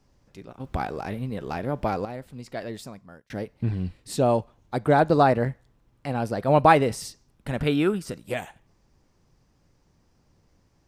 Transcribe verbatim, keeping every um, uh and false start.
dude, I'll buy a lighter. I need a lighter. I'll buy a lighter from these guys. They're selling like merch, right? Mm-hmm. So I grabbed the lighter, and I was like, I want to buy this. Can I pay you? He said, yeah.